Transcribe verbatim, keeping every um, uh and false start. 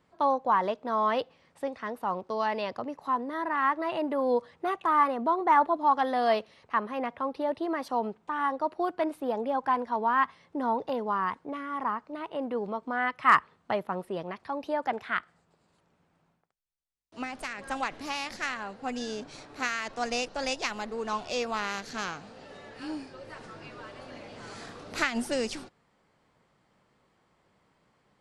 โตกว่าเล็กน้อยซึ่งทั้งสองตัวเนี่ยก็มีความน่ารักน่าเอ็นดูหน้าตาเนี่ยบ้องแบ้วพอๆกันเลยทำให้นักท่องเที่ยวที่มาชมต่างก็พูดเป็นเสียงเดียวกันค่ะว่าน้องเอวาน่ารักน่าเอ็นดูมากๆค่ะไปฟังเสียงนักท่องเที่ยวกันค่ะมาจากจังหวัดแพร่ค่ะพอดีพาตัวเล็กตัวเล็กอยากมาดูน้องเอวาค่ะผ่านสื่อ